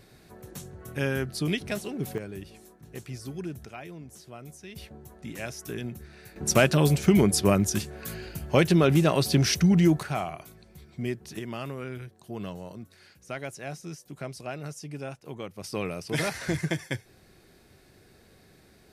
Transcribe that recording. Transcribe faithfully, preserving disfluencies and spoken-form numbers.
Äh, so nicht ganz ungefährlich. Episode dreiundzwanzig, die erste in zweitausendfünfundzwanzig. Heute mal wieder aus dem Studio K mit Emanuel Kronauer. Und sag als erstes, du kamst rein und hast dir gedacht, oh Gott, was soll das, oder?